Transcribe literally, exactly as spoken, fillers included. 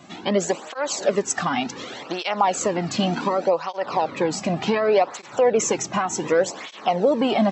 and is the first of its kind. The M I seventeen cargo helicopters can carry up to thirty-six passengers and will be in